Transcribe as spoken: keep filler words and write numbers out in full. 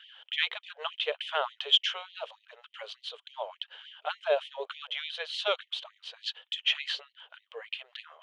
Jacob had not yet found his true level in the presence of God, and therefore God uses circumstances to chasten and break him down.